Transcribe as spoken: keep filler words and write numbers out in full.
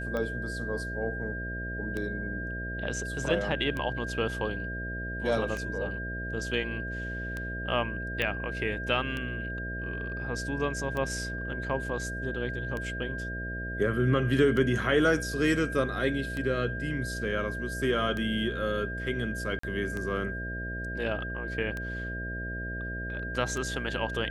vielleicht ein bisschen was brauchen, um den Ja, es, es sind halt eben auch nur zwölf Folgen, muss ja, man dazu sagen. Auch. Deswegen, ähm, ja, okay, dann äh, hast du sonst noch was im Kopf, was dir direkt in den Kopf springt? Ja, wenn man wieder über die Highlights redet, dann eigentlich wieder Demon Slayer. Das müsste ja die äh, Tengen-Zeit gewesen sein. Ja, okay. Das ist für mich auch direkt